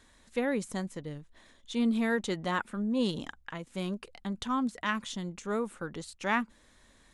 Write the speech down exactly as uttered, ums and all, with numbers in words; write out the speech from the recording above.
Very sensitive. She inherited that from me, I think, and Tom's action drove her distracted.